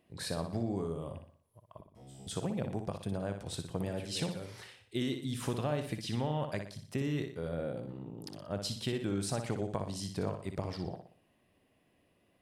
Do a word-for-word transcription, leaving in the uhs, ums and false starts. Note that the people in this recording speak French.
Donc c'est un beau euh, sponsoring, un beau partenariat pour cette première édition. Et il faudra effectivement acquitter euh, un ticket de cinq euros par visiteur et par jour.